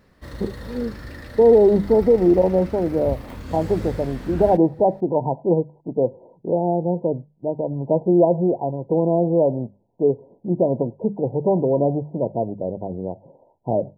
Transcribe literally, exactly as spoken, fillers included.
それで一生懸命いろんな人にで、観光客さんにいかがですかってこう発表を聞くと、いやーなんか、なんか昔アジア、あの、東南アジアに行って、みたいなと結構ほとんど同じ姿みたいな感じが、はい。